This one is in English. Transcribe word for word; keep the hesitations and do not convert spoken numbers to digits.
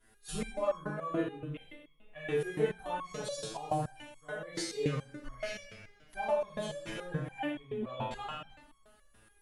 Sweetwater noted the name and a vivid contrast is offered to Frederick's state of depression. He felt his return had been well timed.